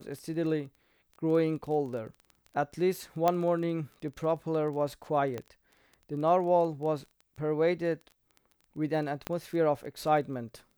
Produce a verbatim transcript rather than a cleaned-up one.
steadily growing colder. At least one morning the propeller was quiet. The narwhal was pervaded with an atmosphere of excitement.